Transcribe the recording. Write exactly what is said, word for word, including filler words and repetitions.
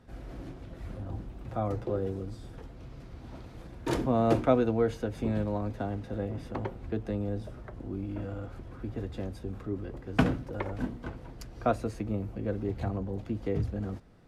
you know, power play was uh, probably the worst I've seen in a long time today. So good thing is we uh, we get a chance to improve it, because that uh, cost us the game. We got to be accountable. P K has been a